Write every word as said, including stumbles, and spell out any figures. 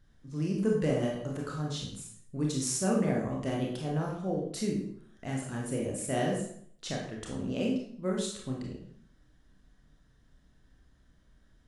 Leave the bed of the conscience, which is so narrow that it cannot hold two, as Isaiah says, chapter twenty-eight, verse twenty.